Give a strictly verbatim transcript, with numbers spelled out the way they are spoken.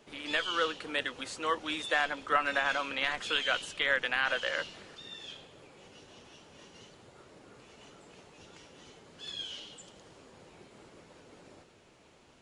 He never really committed. We snort wheezed at him, grunted at him, and he actually got scared and out of there.